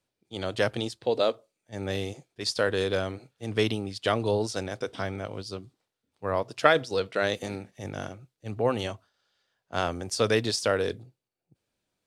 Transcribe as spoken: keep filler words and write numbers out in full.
you know, Japanese pulled up and they, they started um, invading these jungles. And at the time that was a, where all the tribes lived, right, in, in, uh, in Borneo. Um, and so they just started